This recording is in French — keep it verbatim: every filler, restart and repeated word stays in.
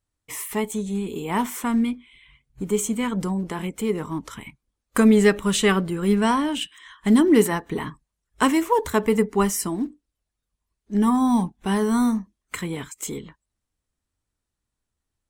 Fatigués et affamés, ils décidèrent donc d'arrêter et de rentrer. Comme ils approchèrent du rivage, un homme les appela. « Avez-vous attrapé des poissons ?»« Non, pas un » crièrent-ils.